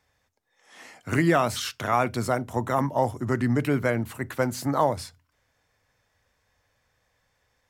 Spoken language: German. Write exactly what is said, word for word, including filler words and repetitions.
RIAS strahlte sein Programm auch über die Mittelwellenfrequenzen aus.